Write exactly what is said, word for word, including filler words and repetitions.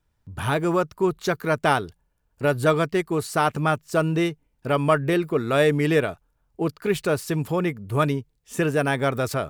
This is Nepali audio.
भागवतको चक्रताल र जगतेको साथमा चन्दे र मड्डेलको लय मिलेर उत्कृष्ट सिम्फोनिक ध्वनि सिर्जना गर्दछ।